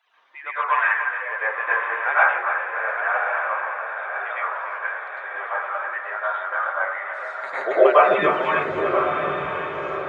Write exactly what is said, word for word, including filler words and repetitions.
Un partido